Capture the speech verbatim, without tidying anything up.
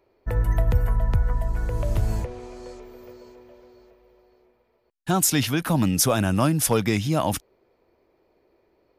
Herzlich willkommen zu einer neuen Folge hier auf